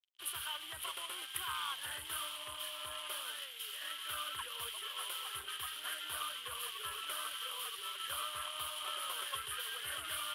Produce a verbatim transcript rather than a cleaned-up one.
Usaha kalian favoritkan.